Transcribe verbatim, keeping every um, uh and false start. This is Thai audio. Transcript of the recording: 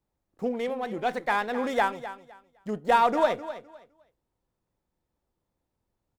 พรุ่งนี้มันวันหยุดราชการนั้นรู้หรือยังหยุดยาวด้วย